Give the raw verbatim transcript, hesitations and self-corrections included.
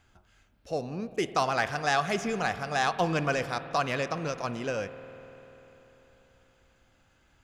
ผมติดต่อมาหลายครั้งแล้วให้ชื่อมาหลายครั้งแล้วเอาเงินมาเลยครับตอนนี้เลยต้องเนื้อตอนนี้เลย